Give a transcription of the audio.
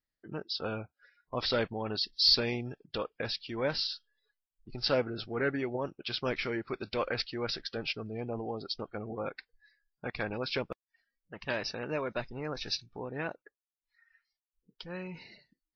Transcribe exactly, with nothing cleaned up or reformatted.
Uh, I've saved mine as scene.sqs. You can save it as whatever you want, but just make sure you put the .sqs extension on the end, otherwise it's not going to work. Okay, now let's jump back. Okay, so now we're back in here, let's just import out. Okay,